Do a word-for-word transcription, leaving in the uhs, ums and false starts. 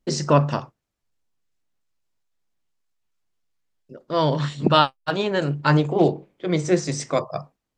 있을 것 같아. 어, 많이는 아니고 좀 있을 수 있을 것 같아.